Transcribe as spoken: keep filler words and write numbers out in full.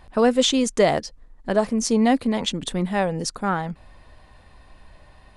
However, she is dead, and I can see no connection between her and this crime.